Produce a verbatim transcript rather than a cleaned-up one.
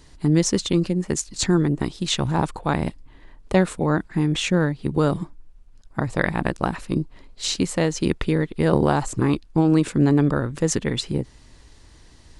and Missus Jenkins is determined that he shall have quiet. Therefore, I am sure he will," Arthur added, laughing. "She says he appeared ill last night, only from the number of visitors he had